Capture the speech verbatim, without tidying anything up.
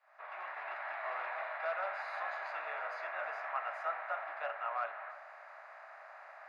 turístico de Tilcara son sus celebraciones de Semana Santa y Carnaval.